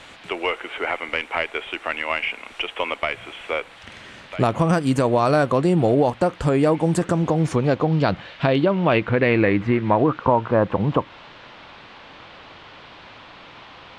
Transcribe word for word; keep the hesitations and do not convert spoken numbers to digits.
the workers who haven't been paid their superannuation, just on the basis that。嗱，昆克爾就話咧，嗰啲冇獲得退休公積金供款嘅工人係因為佢哋嚟自某一個嘅種族。